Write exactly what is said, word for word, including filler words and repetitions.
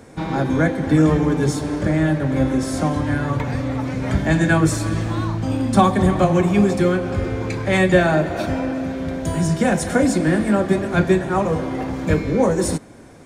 I have a record deal with this band and we have this song out. And then I was talking to him about what he was doing, and uh, he's like, yeah, it's crazy, man. You know, I've been I've been out of, at war. This is